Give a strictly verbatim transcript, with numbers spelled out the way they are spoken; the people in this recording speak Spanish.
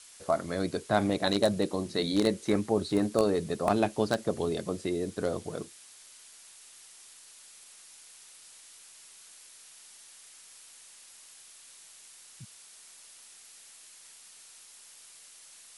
farmeo y todas estas mecánicas de conseguir el cien por ciento de, de todas las cosas que podía conseguir dentro del juego.